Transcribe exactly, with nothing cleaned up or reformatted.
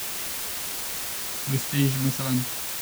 برستيج مثلا